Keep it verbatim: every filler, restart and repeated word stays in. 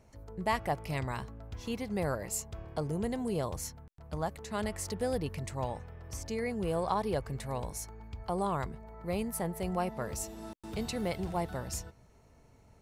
backup camera, heated mirrors, aluminum wheels, electronic stability control, steering wheel audio controls, alarm, rain sensing wipers, intermittent wipers.